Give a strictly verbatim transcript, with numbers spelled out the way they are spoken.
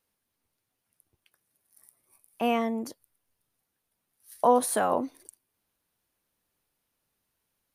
And also,